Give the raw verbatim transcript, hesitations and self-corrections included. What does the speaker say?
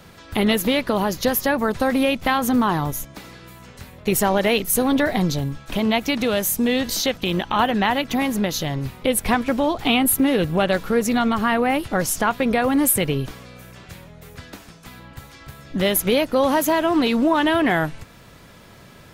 and this vehicle has just over thirty-eight thousand miles. The solid eight-cylinder engine, connected to a smooth shifting automatic transmission, is comfortable and smooth whether cruising on the highway or stop and go in the city. This vehicle has had only one owner,